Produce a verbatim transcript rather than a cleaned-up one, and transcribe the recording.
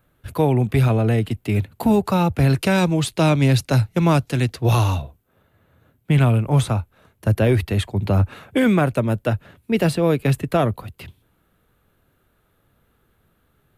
koulun pihalla leikittiin, kuka pelkää mustaa miestä, ja mä ajattelin, että vau, minä olen osa tätä yhteiskuntaa, ymmärtämättä, mitä se oikeasti tarkoitti.